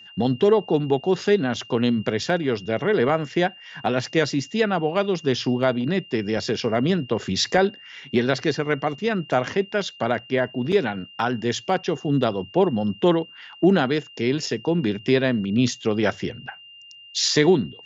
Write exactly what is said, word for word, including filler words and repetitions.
Montoro convocó cenas con empresarios de relevancia a las que asistían abogados de su gabinete de asesoramiento fiscal y en las que se repartían tarjetas para que acudieran al despacho fundado por Montoro una vez que él se convirtiera en ministro de Hacienda. Segundo,